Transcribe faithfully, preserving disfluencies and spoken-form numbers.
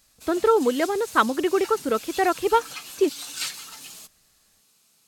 ତନ୍ତ୍ର ଓ ମୂଲ୍ୟବାନ ସାମଗ୍ରୀଗୁଡ଼ିକୁ ସୁରକ୍ଷିତ ରଖିବା ଉଚିତ।